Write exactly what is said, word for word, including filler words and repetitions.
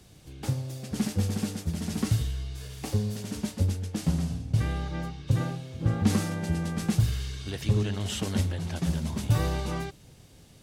Le figure non sono inventate da noi.